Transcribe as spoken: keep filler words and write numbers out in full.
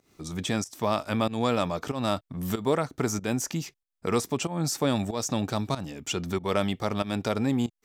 zwycięstwa Emmanuela Macrona w wyborach prezydenckich rozpocząłem swoją własną kampanię przed wyborami parlamentarnymi